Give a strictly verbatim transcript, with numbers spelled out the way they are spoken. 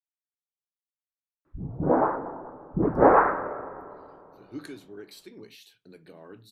The hookahs were extinguished, and the guards